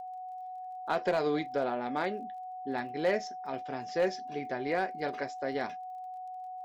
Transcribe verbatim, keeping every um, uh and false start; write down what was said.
Ha traduït de l'alemany, l'anglès, el francès, l'italià i el castellà.